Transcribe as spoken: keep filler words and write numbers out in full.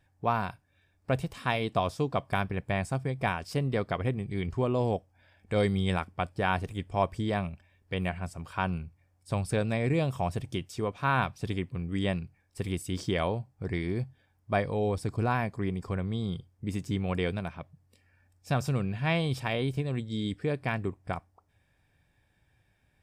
ว่าประเทศไทยต่อสู้กับการเปลี่ยนแปลงสภาพอากาศเช่นเดียวกับประเทศอื่นๆทั่วโลกโดยมีหลักปรัชญาเศรษฐกิจพอเพียงเป็นแนวทางสำคัญส่งเสริมในเรื่องของเศรษฐกิจชีวภาพเศรษฐกิจหมุนเวียนเศรษฐกิจสีเขียวหรือ Bio Circular Green Economy บี ซี จี Model นั่นแหละครับสนับสนุนให้ใช้เทคโนโลยีเพื่อการดูดกลับ